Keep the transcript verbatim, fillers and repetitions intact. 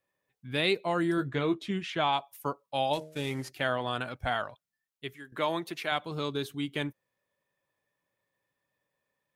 They are your go-to shop for all things Carolina apparel. If you're going to Chapel Hill this weekend,